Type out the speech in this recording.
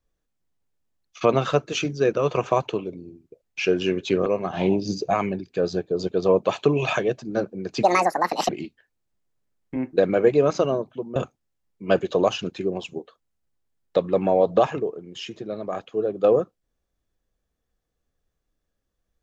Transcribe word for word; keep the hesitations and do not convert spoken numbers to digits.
فانا خدت شيت زي ده ورفعته للشات جي بي تي، وقال انا عايز اعمل كذا كذا كذا، وضحت له الحاجات اللي النتيجه اللي انا عايز اوصلها في الاخر ايه. مم. لما باجي مثلا اطلب منه ما بيطلعش نتيجه مظبوطه. طب لما اوضح له ان الشيت اللي انا بعته لك دوت